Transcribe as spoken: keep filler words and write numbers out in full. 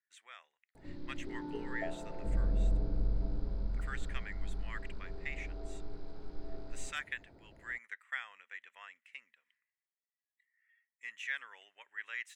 as well, much more glorious than the first. The first coming was marked by patience. The second will bring the crown of a divine kingdom. In general, what relates